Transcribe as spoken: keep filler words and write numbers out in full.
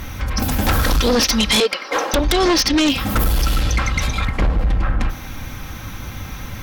Don't do this to me, pig! Don't do this to me!